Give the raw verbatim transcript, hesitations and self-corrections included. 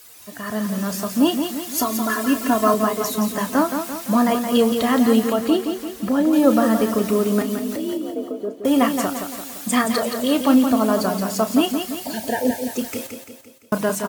कारण हुन सक्ने सम्भावित प्रभावबारे सोच्दा त मलाई एउटा दुईपट्टि बलियो बाँधेको डोरीमा हिँड्दै गरेको जस्तै लाग्छ, जहाँ जहिले पनि तल झर्न सक्ने खतरा उत्तिकै पर्दछ।